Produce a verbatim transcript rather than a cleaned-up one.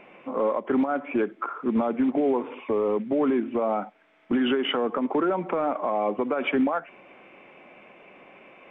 атрымаць як на один голас болей за бліжэйшага канкурэнта, а задачай Макс